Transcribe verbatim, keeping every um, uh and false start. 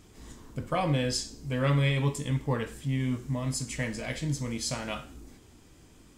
The problem is they're only able to import a few months of transactions when you sign up.